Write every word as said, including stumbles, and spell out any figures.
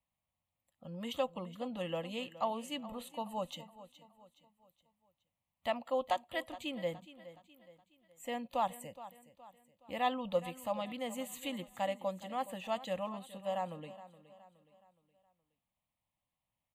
În mijlocul gândurilor ei auzi brusc o voce. Te-am căutat pretutindeni. Se întoarse. Era Ludovic, sau mai bine zis Filip, care continua să joace rolul suveranului.